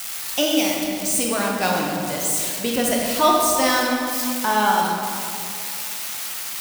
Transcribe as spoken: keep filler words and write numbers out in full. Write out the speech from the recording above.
And see where I'm going with this, because it helps them um,